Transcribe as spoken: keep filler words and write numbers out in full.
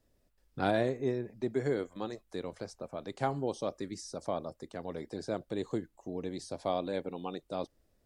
Nej, det behöver man inte i de flesta fall. Det kan vara så att i vissa fall att det kan vara läge. Till exempel i sjukvård i vissa fall, även om man inte alltid